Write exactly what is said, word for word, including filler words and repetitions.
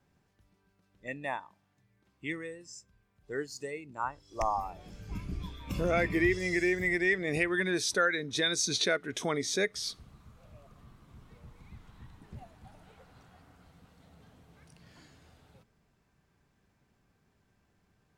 And now, here is Thursday Night Live. All right, good evening, good evening, good evening. Hey, we're going to start in Genesis chapter twenty-six.